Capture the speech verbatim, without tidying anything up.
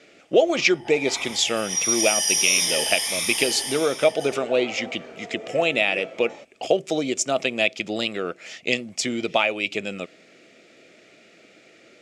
What was your biggest concern throughout the game, though, Heckma? Because there were a couple different ways you could you could point at it, but hopefully it's nothing that could linger into the bye week and then the